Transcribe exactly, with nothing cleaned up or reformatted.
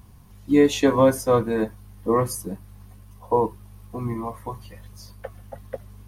یه اشتباه ساده، درسته. خب اون بیمار فوت کرد.